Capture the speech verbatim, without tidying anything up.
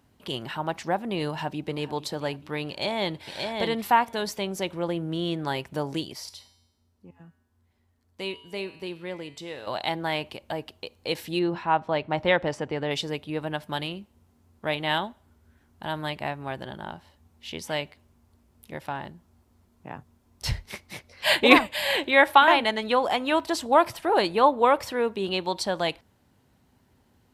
How much revenue have you been able to like bring in? in? But in fact, those things like really mean like the least. Yeah. They they they really do. And like like if you have like my therapist said the other day, she's like, you have enough money right now? And I'm like, I have more than enough. She's like, you're fine. Yeah. you're, yeah. you're fine. Yeah. And then you'll and you'll just work through it. You'll work through being able to like